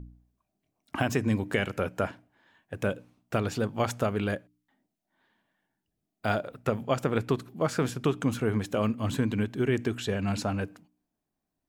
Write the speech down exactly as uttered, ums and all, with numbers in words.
hän sitten niinku kertoi, että, että tällaisille vastaaville, ää, vastaaville, tutk- vastaaville tutkimusryhmistä on, on syntynyt yrityksiä ja ne on saaneet